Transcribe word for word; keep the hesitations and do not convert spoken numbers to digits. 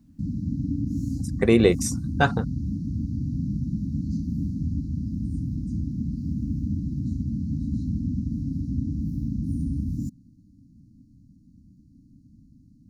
Skrillex.